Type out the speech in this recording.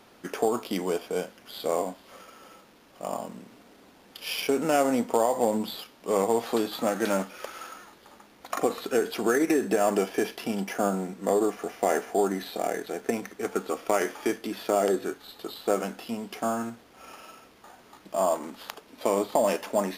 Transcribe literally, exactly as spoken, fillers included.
torquey with it, so um, shouldn't have any problems. Uh, hopefully it's not gonna put, it's rated down to fifteen turn motor for five forty size. I think if it's a five fifty size it's to seventeen turn, um, so it's only a twenty